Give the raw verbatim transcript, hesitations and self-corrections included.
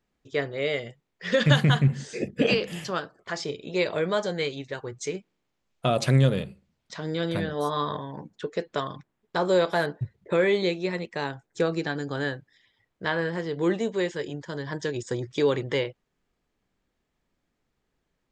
얘기하네. 그게, 잠깐, 다시. 이게 얼마 전에 일이라고 했지? 아, 작년에 작년이면, 다녔어. 와, 좋겠다. 나도 약간 별 얘기하니까 기억이 나는 거는 나는 사실 몰디브에서 인턴을 한 적이 있어. 육 개월인데.